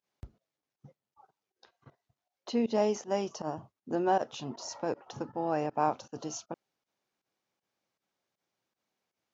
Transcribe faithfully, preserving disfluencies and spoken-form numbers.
Two days later, the merchant spoke to the boy about the display.